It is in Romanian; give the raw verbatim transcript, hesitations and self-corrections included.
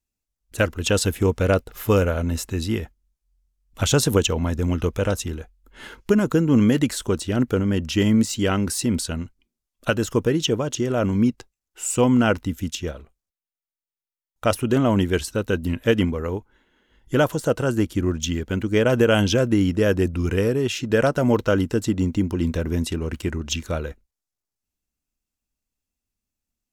Ți-ar plăcea să fii operat fără anestezie? Așa se făceau mai de mult operațiile. Până când un medic scoțian pe nume James Young Simpson a descoperit ceva ce el a numit somn artificial. Ca student la Universitatea din Edinburgh, el a fost atras de chirurgie pentru că era deranjat de ideea de durere și de rata mortalității din timpul intervențiilor chirurgicale.